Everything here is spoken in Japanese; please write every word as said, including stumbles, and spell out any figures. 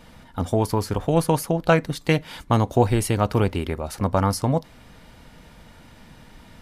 あの放送する放送総体として、まあ、あの公平性が取れていれば、そのバランスをもって